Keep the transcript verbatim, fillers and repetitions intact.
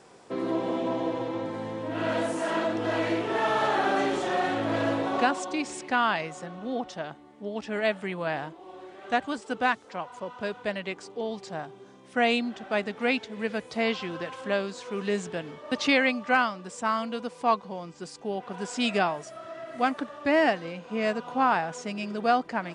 Gusty skies and water, water everywhere. That was the backdrop for Pope Benedict's altar, framed by the great river Tejo that flows through Lisbon. The cheering drowned the sound of the foghorns, the squawk of the seagulls. One could barely hear the choir singing the welcoming.